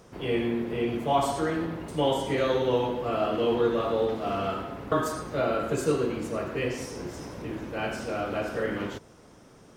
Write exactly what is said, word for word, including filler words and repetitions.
in in fostering small-scale, low, uh, lower-level uh, uh, facilities like this. Is, is, that's uh, that's very much.